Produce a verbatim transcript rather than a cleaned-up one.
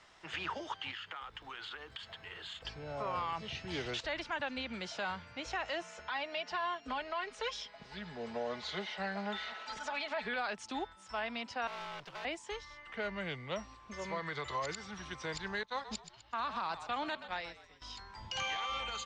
wie hoch die Statue selbst ist. Ja, oh. schwierig. Stell dich mal daneben, Micha. Micha ist ein Meter neunundneunzig? siebenundneunzig eigentlich. Das ist auf jeden Fall höher als du. zwei Meter dreißig? Käme hin, ne? So zwei Meter dreißig sind wie viel Zentimeter? Aha, zweihundertdreißig. Ja, das